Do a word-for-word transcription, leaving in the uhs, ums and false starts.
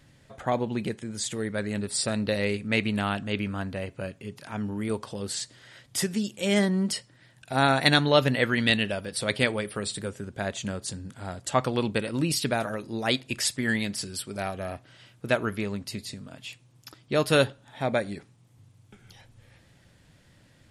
Probably get through the story by the end of Sunday. Maybe not, maybe Monday, but it, I'm real close to the end. Uh, and I'm loving every minute of it, so I can't wait for us to go through the patch notes and uh, talk a little bit, at least about our light experiences without uh, without revealing too, too much. Yelta, how about you?